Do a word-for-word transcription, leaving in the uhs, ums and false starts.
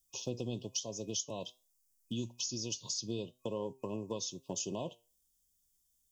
perfeitamente o que estás a gastar e o que precisas de receber para o, para o negócio funcionar.